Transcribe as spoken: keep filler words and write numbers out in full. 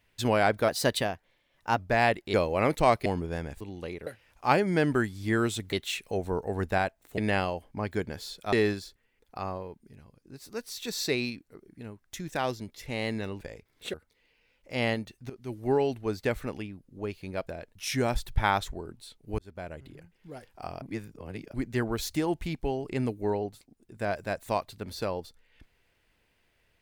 why I've got such a, a bad ego, and I'm talking form of M F a little later. Sure. I remember years ago over over that. And now, my goodness, uh, is uh, you know, let's let's just say you know two thousand ten and a sure, and the the world was definitely waking up that just passwords was a bad idea. Right. Uh, we, we, there were still people in the world that that thought to themselves,